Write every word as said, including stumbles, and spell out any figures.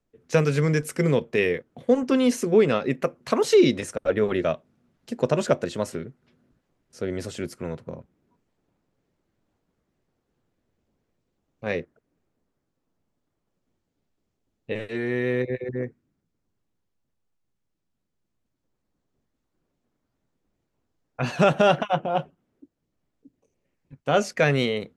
ちゃんと自分で作るのって、本当にすごいな。え、た、楽しいですか料理が？結構楽しかったりします？そういう味噌汁作るのとか。はい。えー、あははは確かに、